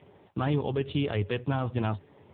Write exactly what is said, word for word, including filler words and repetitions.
Majú obeti aj pätnásť na